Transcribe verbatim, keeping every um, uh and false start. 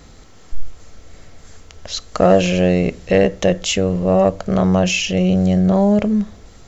скажи этот чувак на машине норм